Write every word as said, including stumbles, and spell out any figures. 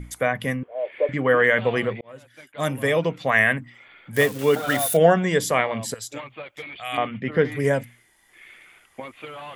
back in uh, February, I believe it was, unveiled a plan that would reform the asylum system um, because we have